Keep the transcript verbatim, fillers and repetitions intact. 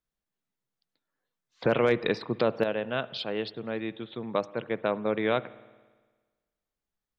Zerbait ezkutatzearena saihestu nahi dituzun bazterketa ondorioak